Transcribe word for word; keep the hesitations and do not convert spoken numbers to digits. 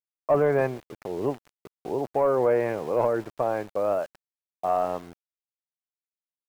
other than it's a little, a little far away and a little hard to find, but um,